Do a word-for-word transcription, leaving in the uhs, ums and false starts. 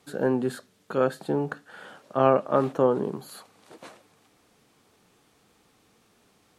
and disgusting are antonyms.